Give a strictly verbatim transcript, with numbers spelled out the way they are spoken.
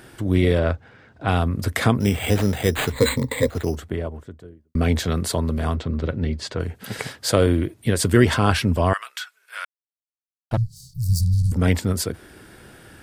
where um, the company hasn't had sufficient capital to be able to do maintenance on the mountain that it needs to. Okay. So, you know, it's a very harsh environment. Uh, maintenance